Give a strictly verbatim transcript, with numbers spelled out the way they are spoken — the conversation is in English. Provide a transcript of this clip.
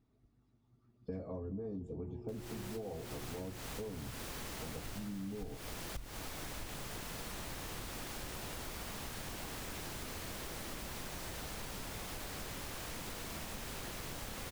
There are remains of a defensive wall of large stones on the Hume North.